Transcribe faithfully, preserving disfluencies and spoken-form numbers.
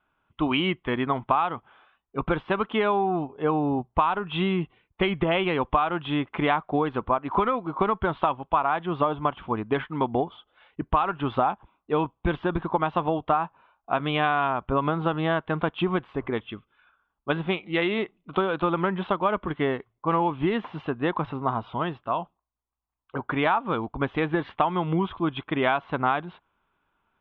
Twitter e não paro, eu percebo que eu, eu paro de ter ideia, eu paro de criar coisa. Eu paro... E quando eu, quando eu pensar, vou parar de usar o smartphone, deixo no meu bolso e paro de usar, eu percebo que começa a voltar a minha, pelo menos a minha tentativa de ser criativo. Mas enfim, e aí, eu tô, eu tô lembrando disso agora porque quando eu ouvi esse C D com essas narrações e tal, eu criava, eu comecei a exercitar o meu músculo de criar cenários